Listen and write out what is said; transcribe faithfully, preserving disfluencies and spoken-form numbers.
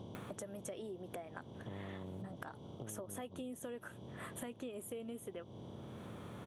めちゃめちゃいいみたいな、なんかそう最近それ最近 エスエヌエス で